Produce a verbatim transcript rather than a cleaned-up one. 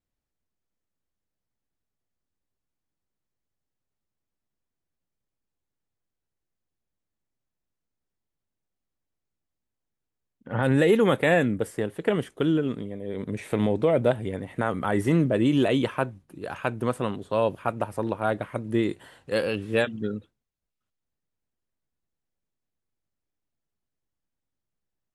هنلاقي له مكان، بس هي الفكرة مش كل، يعني مش في الموضوع ده، يعني احنا عايزين بديل لأي حد، حد مثلا مصاب، حد حصل له حاجة، حد غاب.